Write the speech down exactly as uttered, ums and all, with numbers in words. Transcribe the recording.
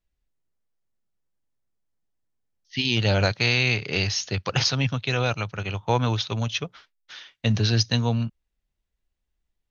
Sí, la verdad que este, por eso mismo quiero verlo, porque el juego me gustó mucho. Entonces tengo, un-